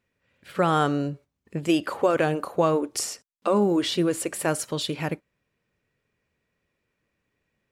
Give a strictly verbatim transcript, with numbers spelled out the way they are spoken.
from the quote unquote, oh, she was successful, she had a